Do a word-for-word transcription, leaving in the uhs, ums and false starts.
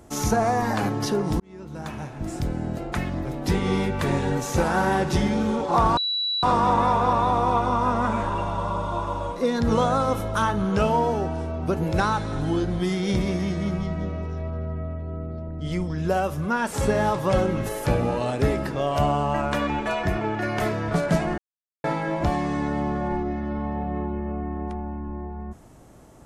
Sad to realize that deep inside you are in love, I know, but not with me. You love my seven forty car.